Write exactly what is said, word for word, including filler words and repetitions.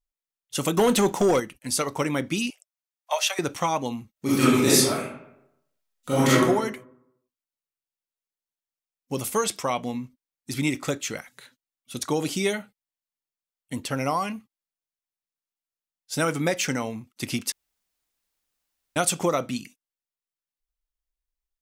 So if I go into record and start recording my beat, I'll show you the problem with doing this way. Go into record. Well, the first problem is we need a click track. So let's go over here and turn it on. So now we have a metronome to keep time. Now let's record our beat.